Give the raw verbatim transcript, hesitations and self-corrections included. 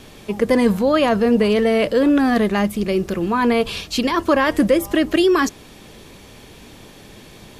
Câtă nevoie avem de ele în relațiile interumane și neapărat despre prima